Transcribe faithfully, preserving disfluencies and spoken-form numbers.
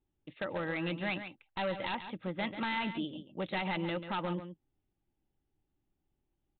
for ordering a drink. I was asked to present my I D, which I had no problem